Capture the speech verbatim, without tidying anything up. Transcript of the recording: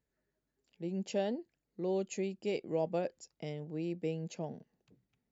Lin Chen Loh Choo Kiat Robert and Wee Beng Chong